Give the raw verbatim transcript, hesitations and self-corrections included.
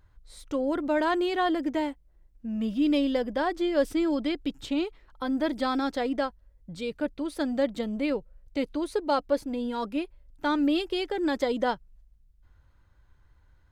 Store बड़ा न्हेरा लगदा ऐ। मिगी नेईं लगदा जे असें ओह्दे पिच्छें अंदर जाना चाहिदा। जेकर तुस अंदर जंदे ओ ते तुस बापस नेईं औगे तां में केह् करना चाहिदा?